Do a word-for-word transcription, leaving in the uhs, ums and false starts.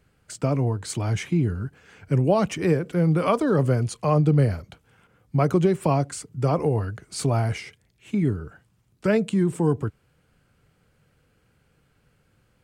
dot org slash hear and watch it and other events on demand. michael j fox dot org slash hear. Thank you for participating.